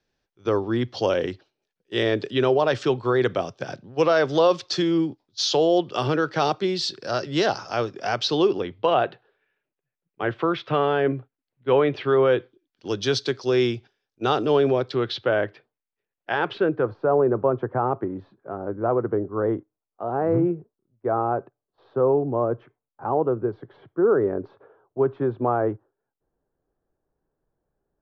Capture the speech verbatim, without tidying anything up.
the replay. And you know what? I feel great about that. Would I have loved to sold one hundred copies? Uh, yeah, I would, absolutely. But my first time going through it logistically, not knowing what to expect, absent of selling a bunch of copies, uh, that would have been great. I got so much out of this experience, which is my